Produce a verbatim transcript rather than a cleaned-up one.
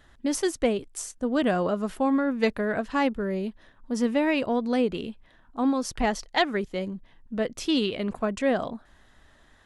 Missus Bates, the widow of a former vicar of Highbury, was a very old lady, almost past everything but tea and quadrille.